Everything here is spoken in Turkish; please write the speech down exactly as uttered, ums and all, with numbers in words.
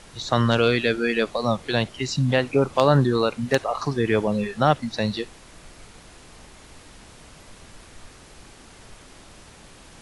İnsanlara öyle böyle falan filan, kesin gel gör falan diyorlar. Millet akıl veriyor bana öyle. Ne yapayım sence?